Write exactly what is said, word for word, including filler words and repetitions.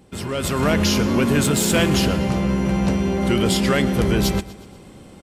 His resurrection with his ascension through the strength of his